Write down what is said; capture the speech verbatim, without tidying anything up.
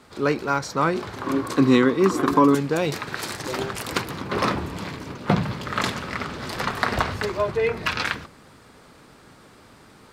Late last night, and here it is the following day.